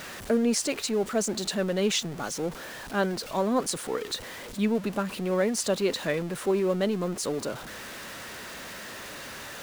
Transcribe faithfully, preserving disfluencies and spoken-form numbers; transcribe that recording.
Only stick to your present determination, Basil, and I'll answer for it. You will be back in your own study at home before you are many months older.